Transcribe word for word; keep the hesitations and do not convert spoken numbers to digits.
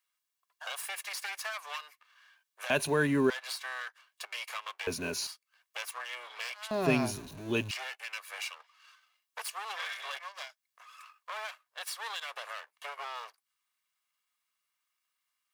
All fifty states have one. That's where you register to become a business. That's where you make uh. things legit and official. It's really like, like know that. Oh yeah, it's really not that hard. Google